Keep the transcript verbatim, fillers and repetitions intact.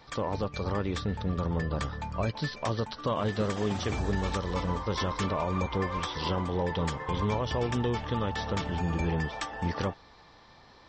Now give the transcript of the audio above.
Азаттық радиосының тыңдармандары. Айтыс азаттықта айдар бойынша бүгін назарларыңызда жақында Алматы облысы Жамбыл ауданы Ұзынағаш ауылында өткен айтыстан үзінді береміз. Микрофон